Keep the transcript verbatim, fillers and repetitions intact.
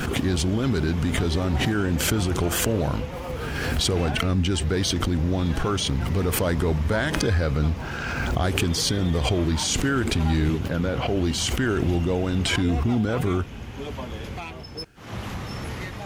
is limited because I'm here in physical form. So I'm just basically one person. But if I go back to heaven, I can send the Holy Spirit to you, and that Holy Spirit will go into whomever